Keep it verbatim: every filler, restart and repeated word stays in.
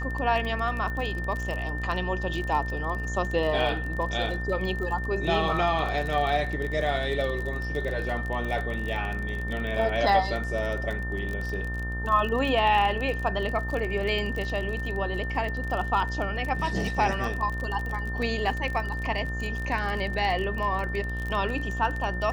coccolare mia mamma. Poi il boxer è un cane molto agitato, no? Non so se eh, il boxer eh. del tuo amico era così. No, ma... no, eh, no, è anche perché era, io l'avevo conosciuto che era già un po' in là con gli anni. Non era, okay. Era abbastanza tranquillo, sì. No, lui è lui fa delle coccole violente, cioè lui ti vuole leccare tutta la faccia, non è capace di fare una coccola tranquilla, sai quando accarezzi il cane, bello, morbido. No, lui ti salta addosso